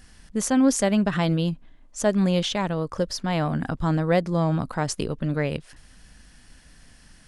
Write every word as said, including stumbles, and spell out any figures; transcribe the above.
The sun was setting behind me. Suddenly a shadow eclipsed my own upon the red loam across the open grave.